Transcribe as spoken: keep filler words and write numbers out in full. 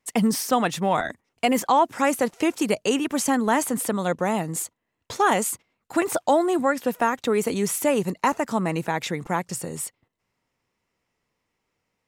and so much more. And is all priced at fifty to eighty percent less than similar brands. Plus, Quince only works with factories that use safe and ethical manufacturing practices.